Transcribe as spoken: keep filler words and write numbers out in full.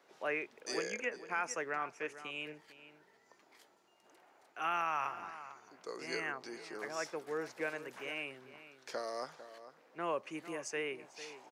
Like, when you get past, like, round fifteen... Ah, Those damn. Ridiculous. I got, like, the worst gun in the game. Car? No, a P P S H.